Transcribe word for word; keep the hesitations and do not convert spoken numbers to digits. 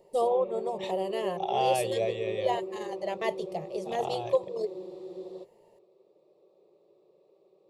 No, no, no, para nada. No es Ay, una ay, ay, ay. película dramática. Es más bien Ay, como